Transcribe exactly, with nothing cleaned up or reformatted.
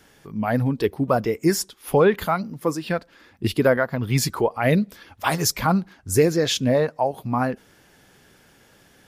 Mein Hund, der Kuba, der ist voll krankenversichert. Ich gehe da gar kein Risiko ein, weil es kann sehr, sehr schnell auch mal